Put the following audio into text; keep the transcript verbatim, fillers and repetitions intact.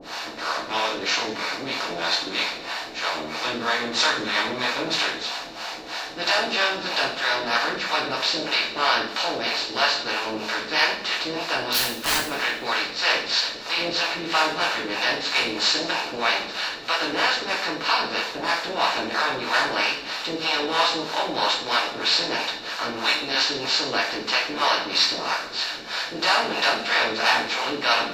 The show week last week, showing lingering uncertainty among administrators. The Dow Jones Industrial Average went up seventy-five points, less than one percent, to two thousand five hundred forty-six. The S and P five hundred index gained seven points, but the Nasdaq Composite backed off an early rally, taking a loss of almost one percent on weakness in selected technology stocks. The Dow Industrials actually got a